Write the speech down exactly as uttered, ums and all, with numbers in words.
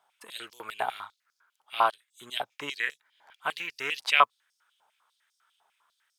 elbow ᱢᱮᱱᱟᱜᱼᱟ ᱟᱨ ᱤᱧᱟᱹᱜ ᱛᱤᱨᱮ ᱟᱹᱰᱤ ᱰᱷᱮᱨ ᱪᱟᱯ